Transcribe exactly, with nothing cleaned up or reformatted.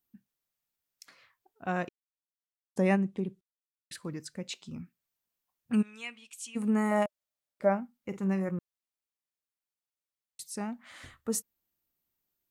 А, постоянно пере- происходят скачки. Необъективная это, наверное, пос-